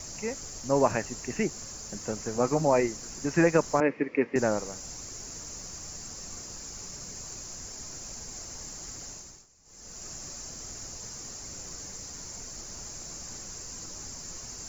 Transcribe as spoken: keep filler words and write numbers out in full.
que no vas a decir que sí. Entonces va como ahí. Yo sería capaz de decir que sí, la verdad.